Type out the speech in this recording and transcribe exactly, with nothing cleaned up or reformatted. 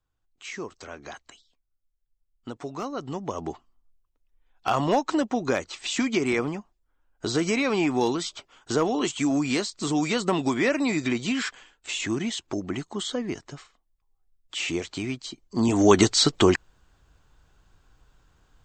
Черт рогатый. Напугал одну бабу. А мог напугать всю деревню. За деревней волость, за волостью уезд, за уездом губернию и, глядишь, всю республику Советов. Черти ведь не водятся только